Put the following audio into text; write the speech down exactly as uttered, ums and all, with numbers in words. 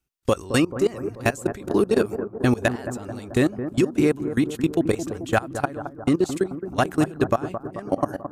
But LinkedIn has the people who do. And with ads on LinkedIn, you'll be able to reach people based on job title, industry, likelihood to buy, and more.